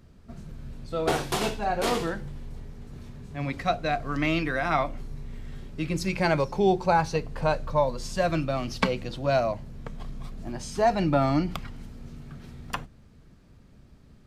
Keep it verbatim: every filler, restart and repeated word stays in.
So when I flip that over and we cut that remainder out, you can see kind of a cool classic cut called a seven bone steak as well. And a seven bone